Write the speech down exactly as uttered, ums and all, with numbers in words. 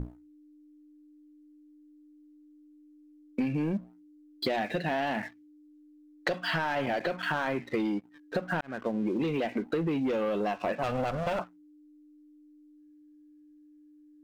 Uh-huh. Chà, thích ha. Cấp hai hả? Cấp hai thì cấp hai mà còn giữ liên lạc được tới bây giờ là phải thân lắm đó.